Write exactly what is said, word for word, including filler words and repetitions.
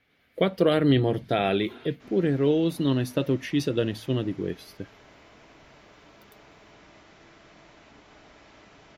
Quattro armi mortali, eppure Rose non è stata uccisa da nessuna di queste.